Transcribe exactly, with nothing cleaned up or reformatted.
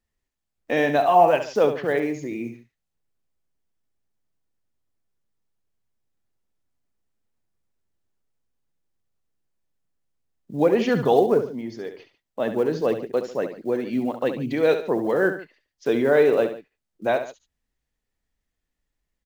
And oh, that's so crazy. What is your goal with music? Like, what is like, what's like, what do you want? Like, you do it for work. So you're already like, that's,